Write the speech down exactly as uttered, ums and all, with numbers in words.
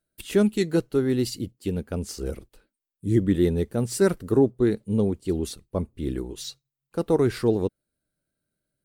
Девчонки готовились идти на концерт. Юбилейный концерт группы Nautilus Pompilius, который шел в